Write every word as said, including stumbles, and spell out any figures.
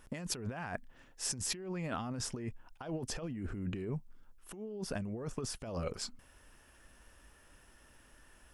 Answer that. Sincerely and honestly, I will tell you who do. Fools and worthless fellows.